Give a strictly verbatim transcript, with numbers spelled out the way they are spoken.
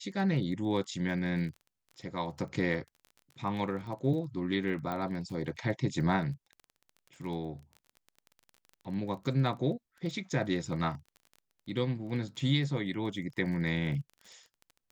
시간에 이루어지면은 제가 어떻게 방어를 하고 논리를 말하면서 이렇게 할 테지만 주로 업무가 끝나고 회식 자리에서나 이런 부분에서 뒤에서 이루어지기 때문에